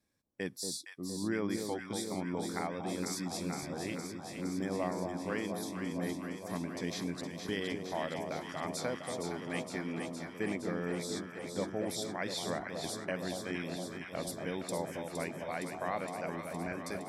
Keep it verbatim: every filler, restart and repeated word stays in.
It's really focused on locality and seasonality. We mill our own grapes. We make fermentation is a big part of that concept. So making vinegars, the whole spice rack is everything that's built off of like byproduct that we fermented